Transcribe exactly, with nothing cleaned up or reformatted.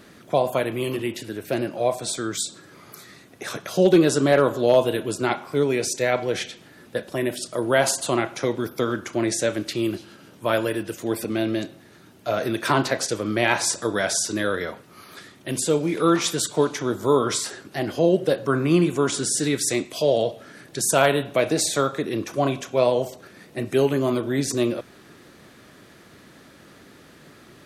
qualified immunity to the defendant officers, holding as a matter of law that it was not clearly established that plaintiff's arrests on October third, twenty seventeen violated the Fourth Amendment uh, in the context of a mass arrest scenario. And so we urge this court to reverse and hold that Bernini versus City of Saint Paul, decided by this circuit in twenty twelve and building on the reasoning of